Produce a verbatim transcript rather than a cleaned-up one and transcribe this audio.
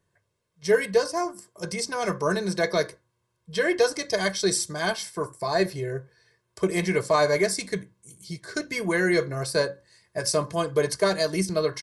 Jerry does have a decent amount of burn in his deck. Like, Jerry does get to actually smash for five here, put Andrew to five. I guess he could he could be wary of Narset at some point, but it's got at least another